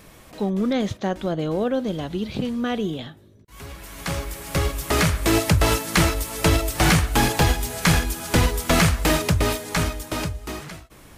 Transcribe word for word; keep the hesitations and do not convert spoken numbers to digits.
con una estatua de oro de la Virgen María.